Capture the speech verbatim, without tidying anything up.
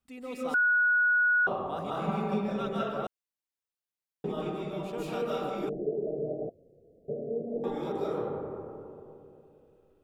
માહિતી